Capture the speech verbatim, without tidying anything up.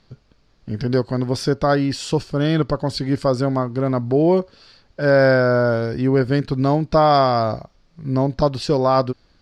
Entendeu? Quando você tá aí sofrendo para conseguir fazer uma grana boa é, e o evento não tá, não tá do seu lado